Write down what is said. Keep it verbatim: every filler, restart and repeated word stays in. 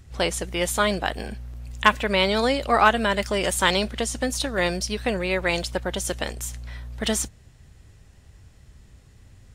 place of the Assign button. After manually or automatically assigning participants to rooms, you can rearrange the participants. Particip